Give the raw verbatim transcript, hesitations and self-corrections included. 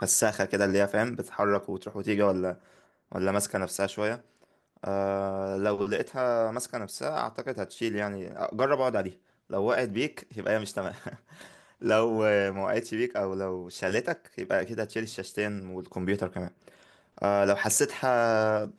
رساخة كده اللي هي فاهم بتتحرك وتروح وتيجي، ولا ولا ماسكة نفسها شوية. آه لو لقيتها ماسكة نفسها أعتقد هتشيل يعني، جرب اقعد عليها. لو وقعت بيك يبقى هي مش تمام. لو آه، ما وقعتش بيك أو لو شالتك يبقى أكيد هتشيل الشاشتين والكمبيوتر كمان. آه لو حسيتها